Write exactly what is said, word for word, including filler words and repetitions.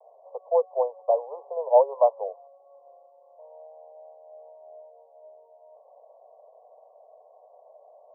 Support points by loosening all your muscles.